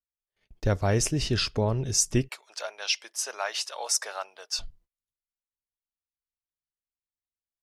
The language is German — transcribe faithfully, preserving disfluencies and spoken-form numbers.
Der weißliche Sporn ist dick und an der Spitze leicht ausgerandet.